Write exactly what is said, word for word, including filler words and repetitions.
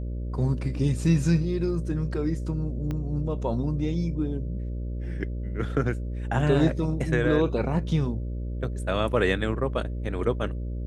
¿Cómo que qué es eso, ñero? Usted nunca ha visto un, un, un mapamundi ahí, güey. No. Nunca ha Ah, visto un, ese un era globo el, terráqueo. lo que estaba por allá en Europa, en Europa, ¿no?